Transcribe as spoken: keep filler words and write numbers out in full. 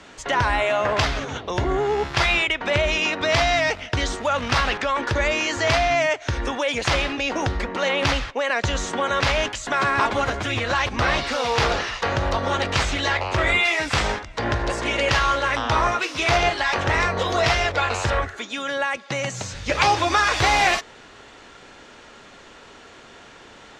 Style, ooh, pretty baby. This world might have gone crazy. The way you save me, who could blame me? When I just wanna make you smile. I wanna do you like Michael, I wanna kiss you like Prince. Let's get it on like Marvin Gaye, like Hathaway. Write a song for you like this. You're over my head.